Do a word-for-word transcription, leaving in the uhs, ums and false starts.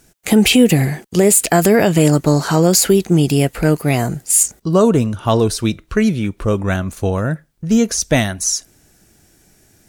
Computer, list other available Holosuite Media programs. Loading Holosuite Preview program for The Expanse.